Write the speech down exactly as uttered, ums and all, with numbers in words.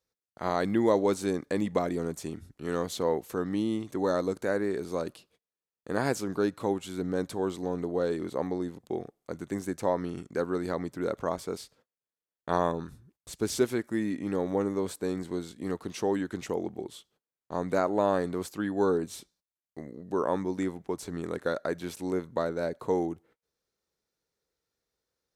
uh, I knew I wasn't anybody on the team, you know. So for me, the way I looked at it is like, and I had some great coaches and mentors along the way. It was unbelievable. Like the things they taught me that really helped me through that process. Um, specifically, you know, one of those things was, you know, control your controllables. Um, that line, those three words were unbelievable to me. Like I, I just lived by that code.